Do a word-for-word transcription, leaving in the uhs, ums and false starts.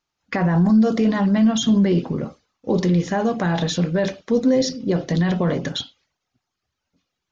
Cada mundo tiene al menos un vehículo, utilizado para resolver puzles y obtener boletos.